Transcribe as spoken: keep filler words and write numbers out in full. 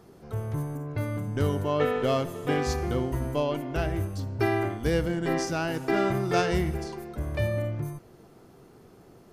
No more darkness, no more night, living inside the light.